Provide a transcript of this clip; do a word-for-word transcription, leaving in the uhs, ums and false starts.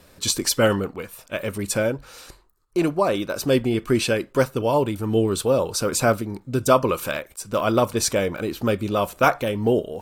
just experiment with at every turn. In a way, that's made me appreciate Breath of the Wild even more as well. So it's having the double effect that I love this game and it's made me love that game more.